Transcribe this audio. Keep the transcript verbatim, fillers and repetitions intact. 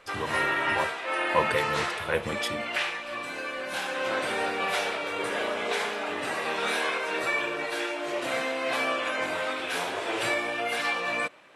Ok, me gusta, es muy chill.